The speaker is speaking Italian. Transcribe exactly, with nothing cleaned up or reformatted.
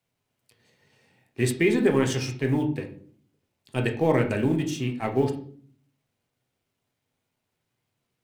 Le spese devono essere sostenute a decorrere dall'undici agosto